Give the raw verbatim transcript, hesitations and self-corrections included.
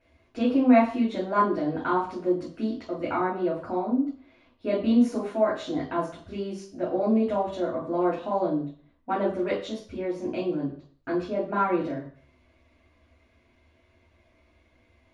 Taking refuge in London after the defeat of the army of Conde, he had been so fortunate as to please the only daughter of Lord Holland, one of the richest peers in England, and he had married her.